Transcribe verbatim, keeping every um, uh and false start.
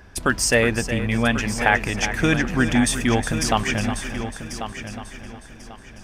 Experts say that the new engine package could reduce fuel consumption.